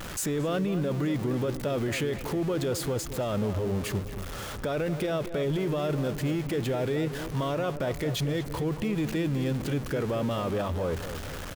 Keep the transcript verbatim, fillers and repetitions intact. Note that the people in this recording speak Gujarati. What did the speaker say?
સેવાની નબળી ગુણવત્તા વિશે ખૂબ જ અસ્વસ્થતા અનુભવું છું, કારણ કે આ પહેલી વાર નથી કે જ્યારે મારા પેકેજને ખોટી રીતે નિયંત્રિત કરવામાં આવ્યા હોય.